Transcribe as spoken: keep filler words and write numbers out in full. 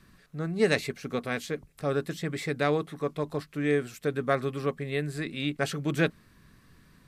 no nie da się przygotować. Teoretycznie by się dało, tylko to kosztuje już wtedy bardzo dużo pieniędzy i naszych budżetów.